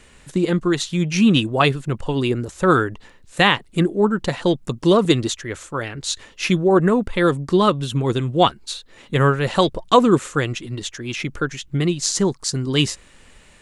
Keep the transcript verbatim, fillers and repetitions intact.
the Empress Eugenie, wife of Napoleon the Third, that, in order to help the glove industry of France, she wore no pair of gloves more than once. In order to help other French industries, she purchased many silks and laces.